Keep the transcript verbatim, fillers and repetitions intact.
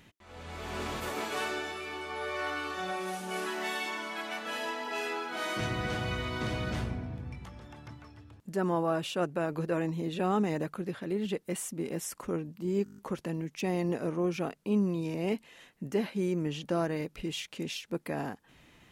دما و شاد به گهدارین هیجا میاده کردی خلیل جه اس بی اس کردی کرتنوچین روژا اینیه دهی مجدار پیشکش بکه.